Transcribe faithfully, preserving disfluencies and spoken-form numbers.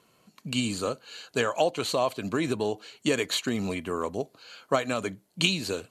Giza. They are ultra soft and breathable, yet extremely durable. Right now, the Giza